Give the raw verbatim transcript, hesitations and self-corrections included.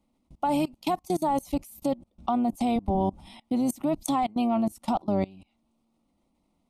But he kept his eyes fixed on the table, with his grip tightening on his cutlery.